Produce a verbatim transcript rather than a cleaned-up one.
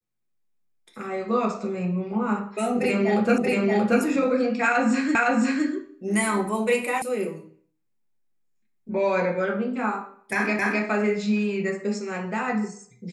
Ah, eu gosto também, vamos lá. Vamos Eu tenho brincar, vamos muitas, tenho brincar. tanto jogo aqui em casa. casa. Não, vamos brincar, sou eu, Bora, bora brincar. Você tá? quer, quer fazer de, das personalidades?